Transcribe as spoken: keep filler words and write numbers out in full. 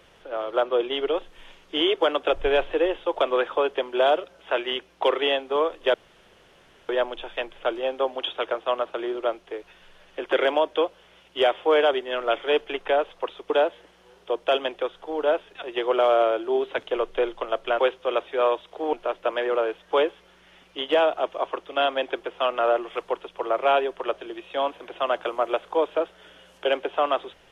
hablando de libros, y bueno, traté de hacer eso. Cuando dejó de temblar, salí corriendo, ya había mucha gente saliendo, muchos alcanzaron a salir durante el terremoto, y afuera vinieron las réplicas, por supuesto, totalmente oscuras. Llegó la luz aquí al hotel con la planta, puesto la ciudad oscura hasta media hora después, y ya afortunadamente empezaron a dar los reportes por la radio, por la televisión, se empezaron a calmar las cosas, pero empezaron a asustar